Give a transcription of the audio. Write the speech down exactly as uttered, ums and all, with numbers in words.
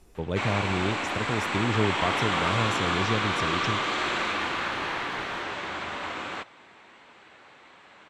v lekárni stretol s tým, že mu pacient nahlásil nežiaduce účinky